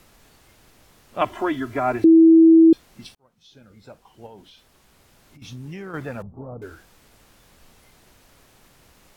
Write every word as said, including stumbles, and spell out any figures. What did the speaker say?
I pray your God is He's front and center. He's up close. He's nearer than a brother.